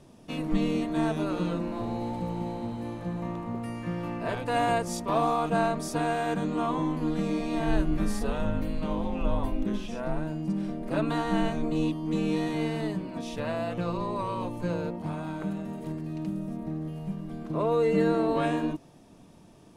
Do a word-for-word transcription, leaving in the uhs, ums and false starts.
Leave me nevermore. At that spot I'm sad and lonely, and the sun no longer shines. Come and meet me in the shadow of the pines. Oh, you went